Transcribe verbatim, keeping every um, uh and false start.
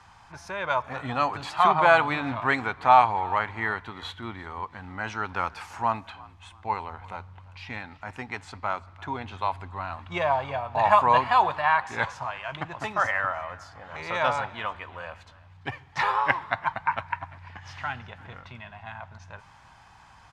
to say about that. You know, it's too bad we didn't bring the Tahoe right here to the studio and measure that front spoiler, that chin. I think it's about two inches off the ground. Yeah, yeah. The, hell, the hell with access yeah. height. I mean, the well, thing's for aero. It's you know, so yeah. it doesn't. You don't get lift. It's trying to get fifteen and a half instead of.